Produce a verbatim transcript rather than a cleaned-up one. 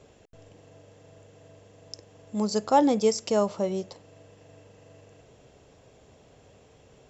музыкальный детский алфавит